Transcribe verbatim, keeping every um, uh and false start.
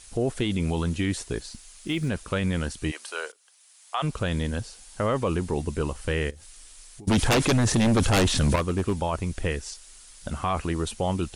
Poor feeding will induce this, even if cleanliness be observed. Uncleanliness, however liberal the bill of fare, will be taken as an invitation by the little biting pests and heartily responded to.